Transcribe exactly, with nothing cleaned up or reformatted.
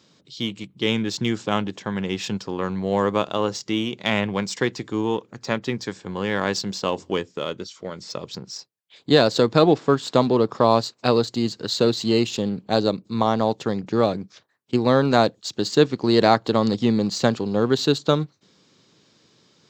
he g- gained this newfound determination to learn more about L S D and went straight to Google, attempting to familiarize himself with uh, this foreign substance. Yeah, so Pebble first stumbled across L S D's association as a mind altering drug. He learned that specifically it acted on the human central nervous system.